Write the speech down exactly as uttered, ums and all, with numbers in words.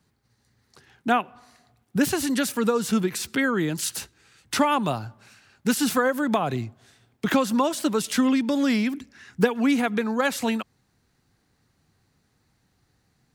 Now, this isn't just for those who've experienced trauma. This is for everybody, because most of us truly believed that we have been wrestling